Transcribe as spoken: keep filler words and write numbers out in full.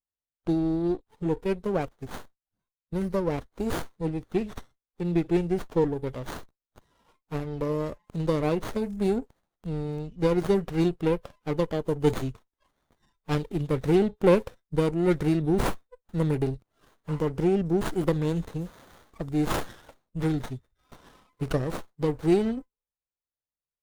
to locate the axis. Means the axis will be fixed in between these four locators. And uh, in the right side view, um, there is a drill plate at the top of the jig, and in the drill plate there is a drill bush in the middle, and the drill bush is the main thing of this drill jig, because the drill